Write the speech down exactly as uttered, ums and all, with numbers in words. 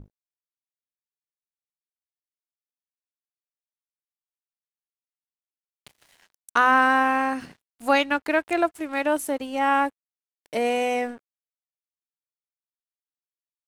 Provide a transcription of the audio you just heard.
Ah, bueno, creo que lo primero sería eh,